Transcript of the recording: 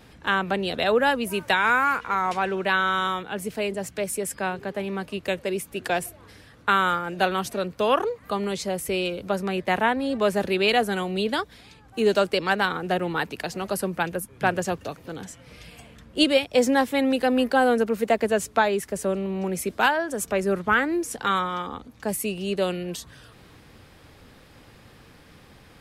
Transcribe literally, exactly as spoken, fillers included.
a venir a veure, a visitar, a valorar les diferents espècies que, que tenim aquí, característiques uh, del nostre entorn, com no deixa de ser bosc mediterrani, bosc de ribera, zona humida, i tot el tema d'aromàtiques, no? Que són plantes, plantes autòctones. I bé, és anar fent mica en mica, doncs, aprofitar aquests espais que són municipals, espais urbans, eh, que sigui, doncs,